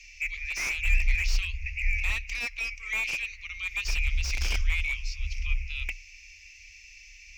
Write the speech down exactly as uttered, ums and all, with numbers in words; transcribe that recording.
with this setup here. So, ad pack operation, what am I missing? I'm missing my radio, so let's pop the